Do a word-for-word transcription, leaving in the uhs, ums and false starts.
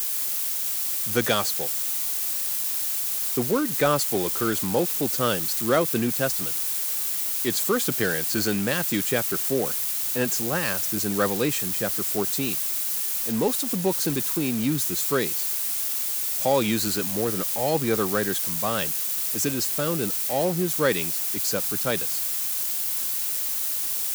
The Gospel. The word gospel occurs multiple times throughout the New Testament. Its first appearance is in Matthew chapter four, and its last is in Revelation chapter fourteen, and most of the books in between use this phrase. Paul uses it more than all the other writers combined, as it is found in all his writings except for Titus.